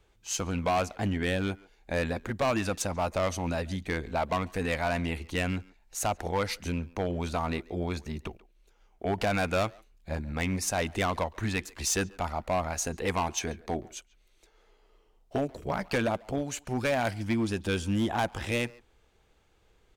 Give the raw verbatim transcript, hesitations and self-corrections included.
sur une base annuelle. Euh, la plupart des observateurs sont d'avis que la Banque fédérale américaine s'approche d'une pause dans les hausses des taux. Au Canada, euh, même ça a été encore plus explicite par rapport à cette éventuelle pause. On croit que la pause pourrait arriver aux États-Unis après